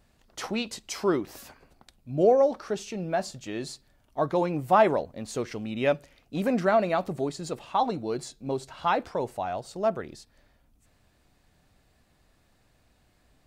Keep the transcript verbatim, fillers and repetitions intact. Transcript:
Tweet truth. Moral Christian messages are going viral in social media, even drowning out the voices of Hollywood's most high-profile celebrities.